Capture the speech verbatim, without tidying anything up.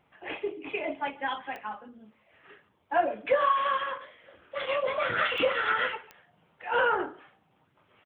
It's like the opposite happens. Oh, God!